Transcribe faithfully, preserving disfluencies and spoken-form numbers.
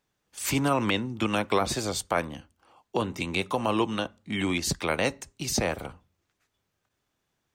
Finalment donà classes a Espanya, on tingué com a alumne Lluís Claret i Serra.